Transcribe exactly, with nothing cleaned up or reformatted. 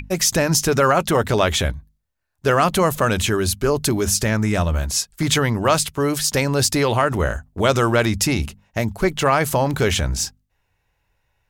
extends to their outdoor collection. Their outdoor furniture is built to withstand the elements, featuring rust-proof stainless steel hardware, weather-ready teak, and quick-dry foam cushions.